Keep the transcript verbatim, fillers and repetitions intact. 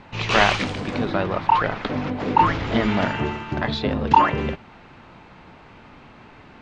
trap because I left trap in there. Actually, I like it.